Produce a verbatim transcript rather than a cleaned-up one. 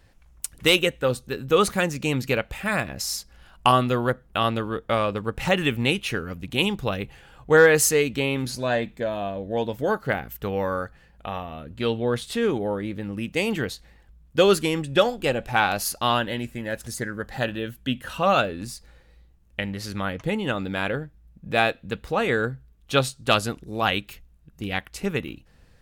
they get those those kinds of games get a pass on the on the uh, the repetitive nature of the gameplay, whereas say games like uh, World of Warcraft or uh, Guild Wars two or even Elite Dangerous, those games don't get a pass on anything that's considered repetitive because, and this is my opinion on the matter, that the player just doesn't like the activity.